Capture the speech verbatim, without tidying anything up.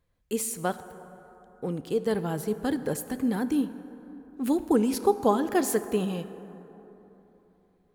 اس وقت ان کے دروازے پر دستک نہ دیں۔ وہ پولیس کو کال کر سکتے ہیں۔